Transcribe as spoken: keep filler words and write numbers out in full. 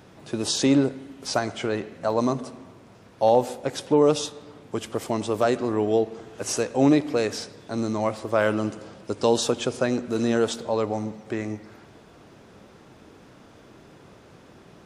to the seal sanctuary element of Explorus, which performs a vital role. It's the only place in the north of Ireland that does such a thing, the nearest other one being